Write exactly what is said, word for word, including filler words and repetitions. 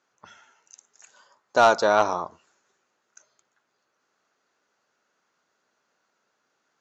大家好。